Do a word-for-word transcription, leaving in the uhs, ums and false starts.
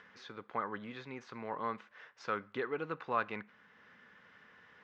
to the point where you just need some more oomph. So get rid of the plug-in.